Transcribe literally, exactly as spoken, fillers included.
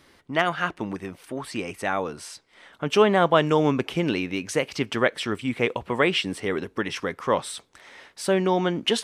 now happened within forty-eight hours. I'm joined now by Norman McKinley, the Executive Director of U K Operations here at the British Red Cross. So Norman, just